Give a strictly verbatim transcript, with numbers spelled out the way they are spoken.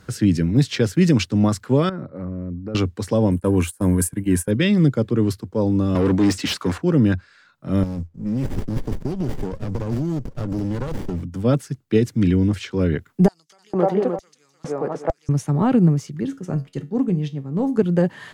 видим? Мы сейчас видим, что Москва, даже по словам того же самого Сергея Собянина, который выступал на урбанистическом форуме, облаку образует агломерацию в двадцать пять миллионов человек. Да, но проблема, проблема, это проблема Самары, Новосибирска, Санкт-Петербурга, Нижнего Новгорода.